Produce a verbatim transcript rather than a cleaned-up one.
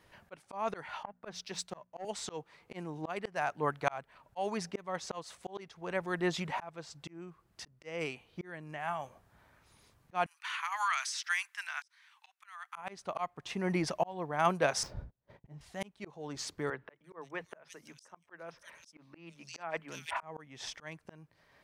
But Father, help us just to also, in light of that, Lord God, always give ourselves fully to whatever it is you'd have us do today, here and now. God, empower us, strengthen us, open our eyes to opportunities all around us. And thank you, Holy Spirit, that you are with us, that you comfort us, you lead, you guide, you empower, you strengthen.